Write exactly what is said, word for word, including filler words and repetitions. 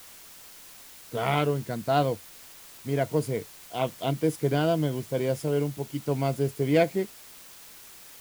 Claro, encantado. Mira, José, a- antes que nada me gustaría saber un poquito más de este viaje.